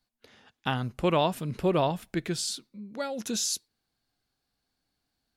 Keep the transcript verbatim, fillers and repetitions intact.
and put off and put off because, well, to